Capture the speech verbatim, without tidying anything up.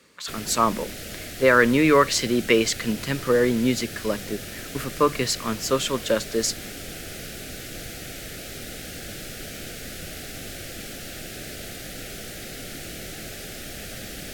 Ensemble. They are a New York City-based contemporary music collective with a focus on social justice